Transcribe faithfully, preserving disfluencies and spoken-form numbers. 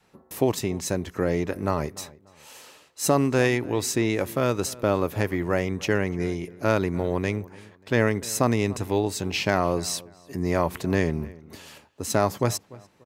fourteen centigrade at night. Sunday will see a further spell of heavy rain during the early morning, clearing to sunny intervals and showers in the afternoon. The southwest